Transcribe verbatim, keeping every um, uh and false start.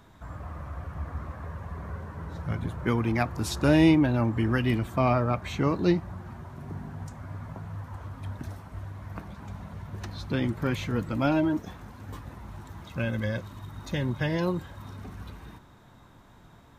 So just building up the steam, and I'll be ready to fire up shortly. Steam pressure at the moment, it's around about ten pound.